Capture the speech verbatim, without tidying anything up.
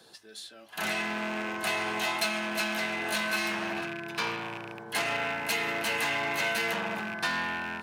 this, so.